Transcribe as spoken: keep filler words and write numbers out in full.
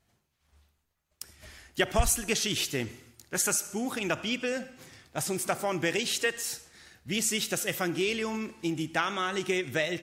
Die Apostelgeschichte, das ist das Buch in der Bibel, das uns davon berichtet, wie sich das Evangelium in die damalige Welt